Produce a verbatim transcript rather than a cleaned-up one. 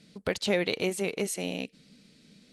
Súper chévere ese, ese